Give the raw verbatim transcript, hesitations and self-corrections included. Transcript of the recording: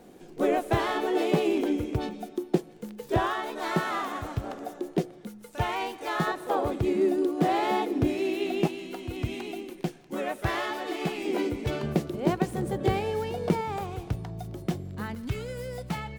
We're a family, darling, I thank God for you and me. We're a family. Ever since the day we met, I knew that